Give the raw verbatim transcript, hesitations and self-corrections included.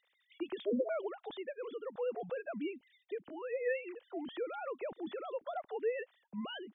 Y que son una cosita que nosotros podemos ver también, que puede funcionar o que ha funcionado para poder